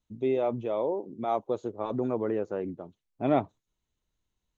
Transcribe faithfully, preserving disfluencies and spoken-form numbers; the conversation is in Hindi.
भी आप जाओ, मैं आपको सिखा दूंगा बढ़िया सा एकदम, है ना।